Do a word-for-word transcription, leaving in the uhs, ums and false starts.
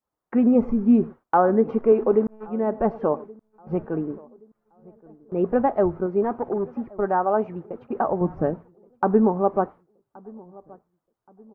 Klidně si jdi, ale nečekej ode mě jediné peso, řekl jí. Nejprve Eufrozina po ulicích prodávala žvíkačky a ovoce, aby mohla platit.